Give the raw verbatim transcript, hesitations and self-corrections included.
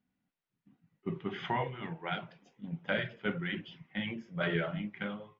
A performer wrapped in tight fabric hangs by her ankle